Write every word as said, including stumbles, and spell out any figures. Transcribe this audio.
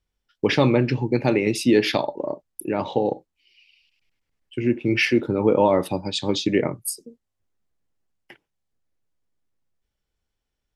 我上班之后跟他联系也少了，然后就是平时可能会偶尔发发消息这样子。